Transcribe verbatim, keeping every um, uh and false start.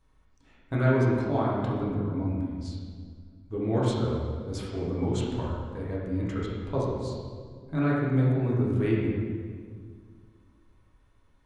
And I was inclined to linger among these, the more so as for the most part they had the interest of puzzles, and I could make only the vague